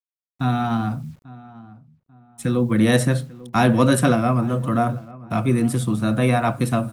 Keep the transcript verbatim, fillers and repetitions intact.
हाँ। चलो बढ़िया है सर। आज बहुत अच्छा लगा, मतलब थोड़ा काफी दिन से सोच रहा था यार आपके साथ